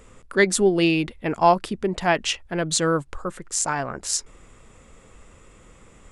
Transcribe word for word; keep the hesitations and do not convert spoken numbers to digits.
Griggs will lead, and all keep in touch and observe perfect silence.